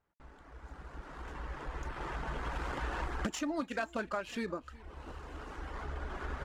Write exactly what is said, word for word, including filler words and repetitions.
Почему у тебя столько ошибок?